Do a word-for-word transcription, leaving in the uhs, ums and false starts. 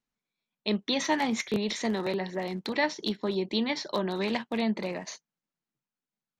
Empiezan a escribirse novelas de aventuras y folletines o novelas por entregas.